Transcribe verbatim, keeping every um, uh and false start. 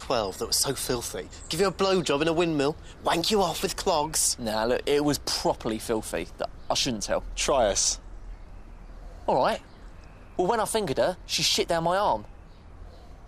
twelve that was so filthy? Give you a blowjob in a windmill? Wank you off with clogs? Nah, look, it was properly filthy. I shouldn't tell. Try us. All right. Well, when I fingered her, she shit down my arm.